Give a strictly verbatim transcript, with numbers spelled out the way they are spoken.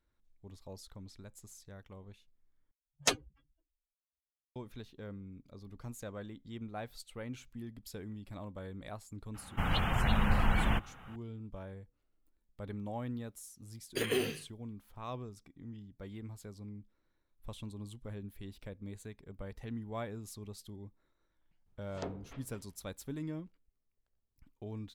wo das rausgekommen ist, letztes Jahr, glaube ich. So, vielleicht, ähm, also du kannst ja bei jedem Life Strange Spiel gibt's ja irgendwie, keine Ahnung, beim ersten konntest du zurückspulen, bei, bei dem neuen jetzt siehst du irgendwie Optionen, Farbe, es, irgendwie bei jedem hast du ja so ein, fast schon so eine Superheldenfähigkeit mäßig. Äh, bei Tell Me Why ist es so, dass du ähm, spielst halt so zwei Zwillinge und